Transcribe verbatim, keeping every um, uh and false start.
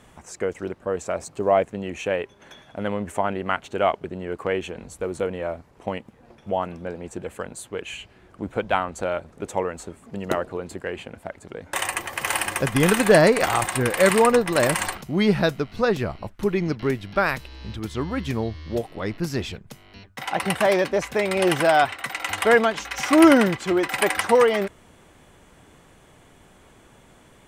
Let's go through the process, derive the new shape, and then when we finally matched it up with the new equations, there was only a zero point one millimeter difference, which we put down to the tolerance of the numerical integration, effectively. At the end of the day, after everyone had left, we had the pleasure of putting the bridge back into its original walkway position. I can say that this thing is uh, very much true to its Victorian